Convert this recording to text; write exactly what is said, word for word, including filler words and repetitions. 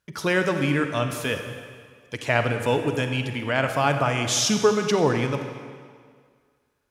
Declare the leader unfit. The cabinet vote would then need to be ratified by a supermajority in the